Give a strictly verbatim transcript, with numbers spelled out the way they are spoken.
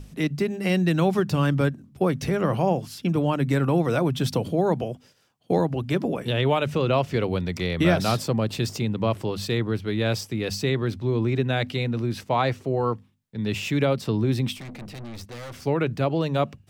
It didn't end in overtime, but, boy, Taylor Hall seemed to want to get it over. That was just a horrible, horrible giveaway. Yeah, he wanted Philadelphia to win the game. Yes. Uh, not so much his team, the Buffalo Sabres. But, yes, the uh, Sabres blew a lead in that game. They lose five four in this shootout, so the losing streak continues there. Florida doubling up